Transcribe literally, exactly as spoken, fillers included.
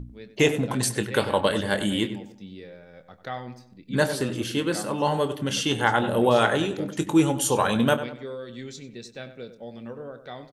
كيف ممكن نستل الكهرباء إلها إيد؟ نفس الإشي، بس اللهم بتمشيها على الأواعي وبتكويهم بسرعة، يعني ما ب...